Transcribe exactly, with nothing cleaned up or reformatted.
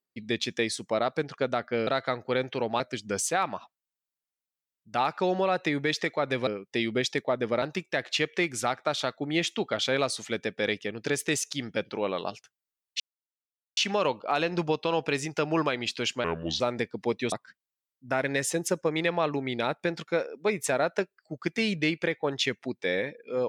de ce te-ai supărat, pentru că dacă era ca în curentul roman își dă seama. Dacă omul ăla te iubește cu adevărat, te iubește cu adevărat, te acceptă exact așa cum ești tu, că așa e la suflete pereche, nu trebuie să te schimbi pentru ălălalt. Și mă rog, Alain de Botton o prezintă mult mai mișto și mai amuzant decât pot eu să fac. Dar în esență pe mine m-a luminat pentru că, băi, îți arată cu câte idei preconcepute